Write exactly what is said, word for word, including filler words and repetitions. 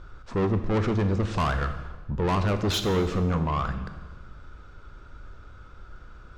Throw the portrait into the fire. Blot out the story from your mind.